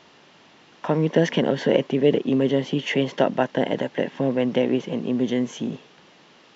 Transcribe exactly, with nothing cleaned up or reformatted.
commuters can also activate the Emergency Train Stop button at the platform when there is an emergency